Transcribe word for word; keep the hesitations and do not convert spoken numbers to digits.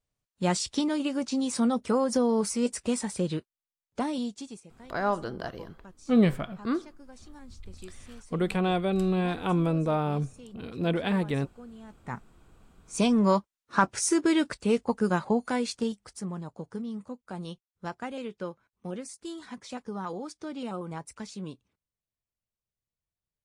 屋敷の入り口にその胸像を据え付けさせる。第一次世界 av den där igen. Ungefär. Mm. Och du kan även använda när du äger en. 戦後、ハプスブルク帝国が崩壊していくつもの国民国家に分かれると、モルスティン伯爵はオーストリアを懐かしみ、